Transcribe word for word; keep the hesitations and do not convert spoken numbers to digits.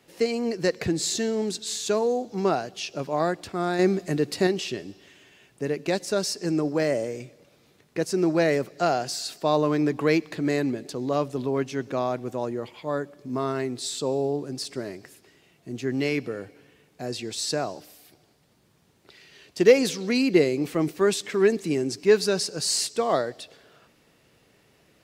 thing that consumes so much of our time and attention that it gets us in the way, gets in the way of us following the great commandment to love the Lord your God with all your heart, mind, soul, and strength, and your neighbor as yourself. Today's reading from First Corinthians gives us a start